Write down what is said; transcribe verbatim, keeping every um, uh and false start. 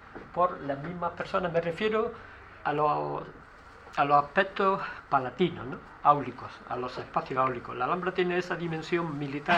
por las mismas personas, me refiero a los, a los aspectos palatinos, ¿no? Áulicos, a los espacios áulicos. La Alhambra tiene esa dimensión militar